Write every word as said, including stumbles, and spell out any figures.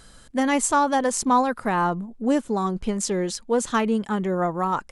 Then I saw that a smaller crab with long pincers was hiding under a rock.